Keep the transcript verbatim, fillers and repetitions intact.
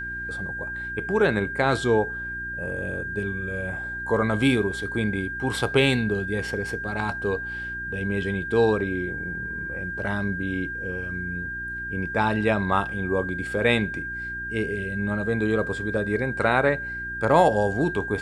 sono qua. Eppure nel caso eh, del coronavirus, e quindi pur sapendo di essere separato dai miei genitori, entrambi ehm, in Italia ma in luoghi differenti, e, e non avendo io la possibilità di rientrare, però ho avuto questa